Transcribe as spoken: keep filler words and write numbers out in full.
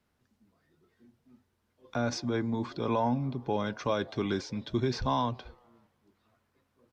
As they moved along, the boy tried to listen to his heart.